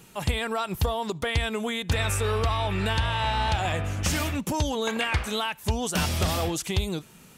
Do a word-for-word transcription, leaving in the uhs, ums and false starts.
A hand right in front of the band and we danced there all night, shooting pool and acting like fools. I thought I was king of